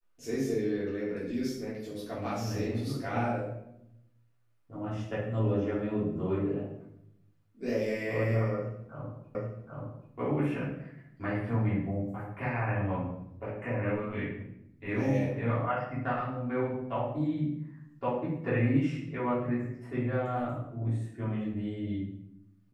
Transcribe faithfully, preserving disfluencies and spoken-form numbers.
Não sei se você lembra disso, né? Que tinha uns Sim, capacetes, os lembro, pô. cara. É uma tecnologia meio doida, né? Olha, É. não, não. Poxa, mas filme bom pra caramba, mano. Pra caramba mesmo. Eu, É. eu acho que tá no meu top, top três. Eu acredito que seja os filmes de